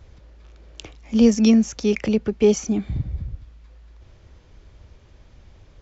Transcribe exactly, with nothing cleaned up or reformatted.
лезгинские клипы песни